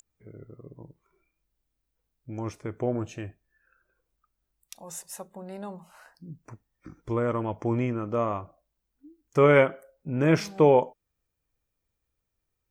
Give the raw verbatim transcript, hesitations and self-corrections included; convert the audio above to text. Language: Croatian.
možete pomoći. Osim sa puninom. Playeroma punina, da. To je nešto